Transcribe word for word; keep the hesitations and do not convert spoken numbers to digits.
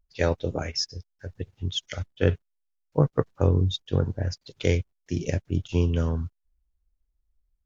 scale devices have been constructed or proposed to investigate the epigenome.